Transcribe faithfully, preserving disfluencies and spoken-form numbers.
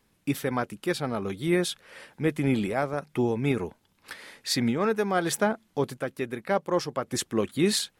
οι θεματικές αναλογίες με την Ηλιάδα του Ομήρου. Σημειώνεται μάλιστα ότι τα κεντρικά πρόσωπα της πλοκής